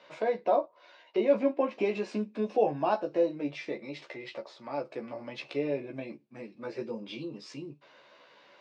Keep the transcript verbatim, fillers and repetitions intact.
café e tal. E aí eu vi um pão de queijo assim, com um formato até meio diferente do que a gente tá acostumado, que normalmente aqui é meio, meio mais redondinho, assim.